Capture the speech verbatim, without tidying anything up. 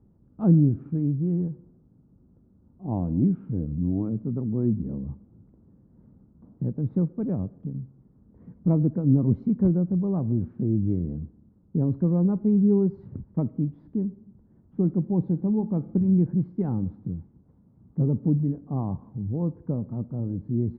А низшая идея? А, низшая, ну, это другое дело. Это все в порядке. Правда, на Руси когда-то была высшая идея. Я вам скажу, она появилась фактически только после того, как приняли христианство. Тогда подняли, ах, вот как, оказывается, есть